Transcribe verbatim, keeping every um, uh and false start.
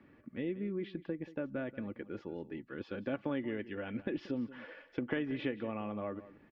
maybe we should take a step back and look at this a little deeper. So I definitely agree with you, Ren. There's some some crazy shit going on in the orbit.